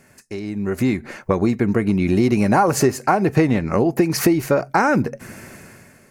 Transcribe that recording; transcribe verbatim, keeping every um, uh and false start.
In Review, where we've been bringing you leading analysis and opinion on all things FIFA and